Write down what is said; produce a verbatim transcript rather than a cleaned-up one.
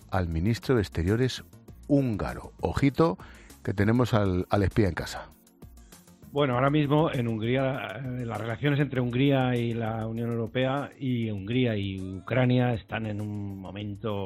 al ministro de Exteriores húngaro. Ojito, que tenemos al, al espía en casa. Bueno, ahora mismo en Hungría, las relaciones entre Hungría y la Unión Europea y Hungría y Ucrania están en un momento